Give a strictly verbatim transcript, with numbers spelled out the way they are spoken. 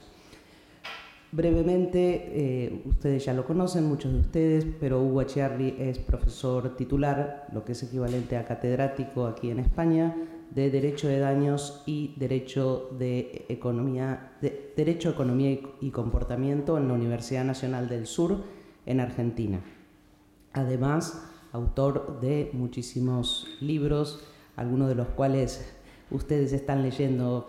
Brevemente, eh, ustedes ya lo conocen, muchos de ustedes, pero Hugo Echearri es profesor titular, lo que es equivalente a catedrático aquí en España, de Derecho de Daños y Derecho de Economía, de Derecho, Economía y Comportamiento en la Universidad Nacional del Sur, en Argentina. Además, autor de muchísimos libros, algunos de los cuales ustedes están leyendo